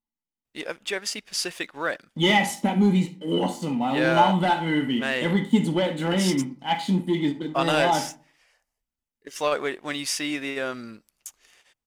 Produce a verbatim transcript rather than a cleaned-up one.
Yeah, do you ever see Pacific Rim? Yes, that movie's awesome. I yeah, love that movie. Mate, every kid's wet dream. Action figures, but in real life. It's like when you see the um